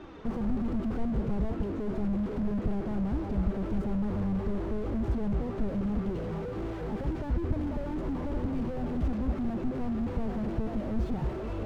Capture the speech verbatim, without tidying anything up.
Ditujukan kepada P T Jaminten Pratama yang bekerjasama dengan P T Insian P T Energi. Akan tetapi peninjauan stiker peninjauan tersebut dilakukan di Pagar P T Osha.